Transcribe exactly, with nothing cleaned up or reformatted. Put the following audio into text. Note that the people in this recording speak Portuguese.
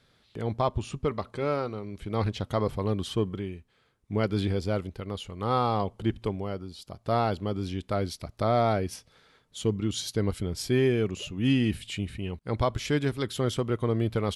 É um papo super bacana, no final a gente acaba falando sobre moedas de reserva internacional, criptomoedas estatais, moedas digitais estatais, sobre o sistema financeiro, SWIFT, enfim. É um papo cheio de reflexões sobre a economia internacional.